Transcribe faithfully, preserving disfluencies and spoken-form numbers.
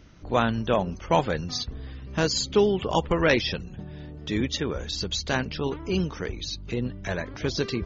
Guangdong Province has stalled operation due to a substantial increase in electricity